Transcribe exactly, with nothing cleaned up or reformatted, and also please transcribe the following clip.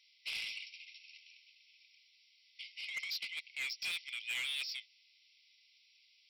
Shooting streak is definitely awesome.